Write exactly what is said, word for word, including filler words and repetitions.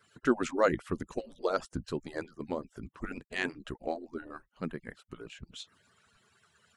Victor was right, for the cold lasted till the end of the month and put an end to all their hunting expeditions.